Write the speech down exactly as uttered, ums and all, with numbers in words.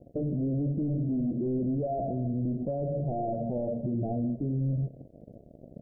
is visiting the area in the first half of the nineteenth